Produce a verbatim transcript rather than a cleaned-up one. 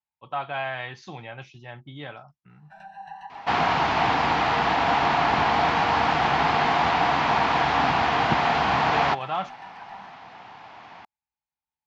我大概四五年的时间毕业了，嗯。对，我当时。